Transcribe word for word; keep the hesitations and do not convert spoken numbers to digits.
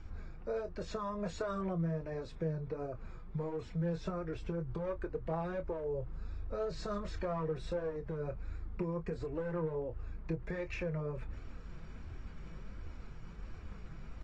Uh, the Song of Solomon has been the most misunderstood book of the Bible. Uh, some scholars say the book is a literal depiction of